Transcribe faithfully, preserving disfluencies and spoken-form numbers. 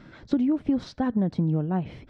So do you feel stagnant in your life?